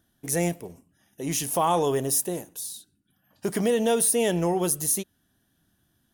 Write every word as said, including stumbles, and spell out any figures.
example that you should follow in his steps, who committed no sin nor was deceived.